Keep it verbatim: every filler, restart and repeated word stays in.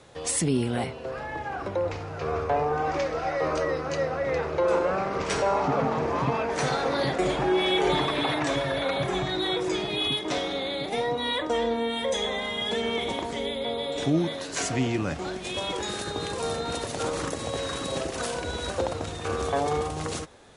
Svile. Put svile.